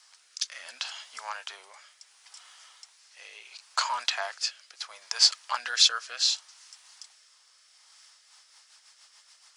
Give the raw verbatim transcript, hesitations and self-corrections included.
And you want to do a contact between this undersurface